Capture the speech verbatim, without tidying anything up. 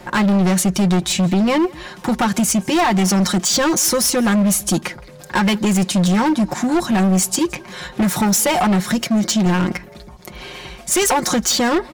à l'Université de Tübingen pour participer à des entretiens sociolinguistiques avec des étudiants du cours linguistique Le français en Afrique multilingue. Ces entretiens